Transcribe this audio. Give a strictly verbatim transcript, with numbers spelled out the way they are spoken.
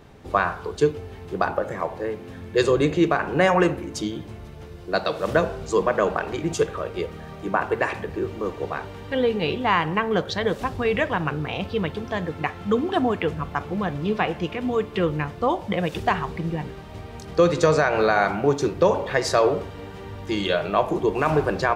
và tổ chức thì bạn vẫn phải học thêm. Để rồi đến khi bạn leo lên vị trí là tổng giám đốc, rồi bắt đầu bạn nghĩ đến chuyện khởi nghiệp thì bạn mới đạt được cái ước mơ của bạn. Cái Ly nghĩ là năng lực sẽ được phát huy rất là mạnh mẽ khi mà chúng ta được đặt đúng cái môi trường học tập của mình. Như vậy thì cái môi trường nào tốt để mà chúng ta học kinh doanh? Tôi thì cho rằng là môi trường tốt hay xấu thì nó phụ thuộc năm mươi phần trăm